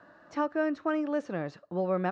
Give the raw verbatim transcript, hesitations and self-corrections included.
Telco and twenty listeners will remember